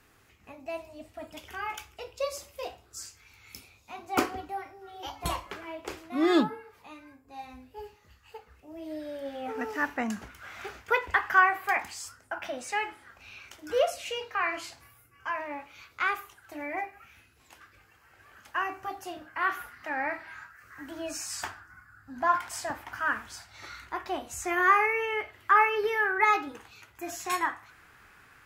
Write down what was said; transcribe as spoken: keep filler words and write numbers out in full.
And then you put the card, it just fits. And then we don't need that right now. Mm. And then we... What happened? Put a car first. Okay, so these three cars are after, are putting after these box of cars. Okay, so are you, are you ready to set up?